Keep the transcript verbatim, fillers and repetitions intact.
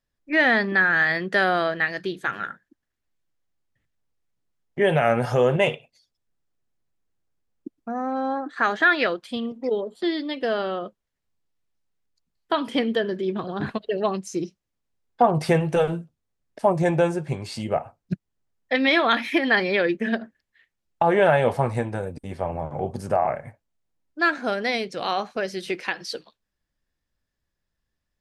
越南的哪个地方啊？越南河内。哦，好像有听过，是那个放天灯的地方吗？我有点忘记。放天灯，放天灯是平溪吧？哎，没有啊，越南也有一个。啊，越南有放天灯的地方吗？我不知道哎。那河内主要会是去看什么？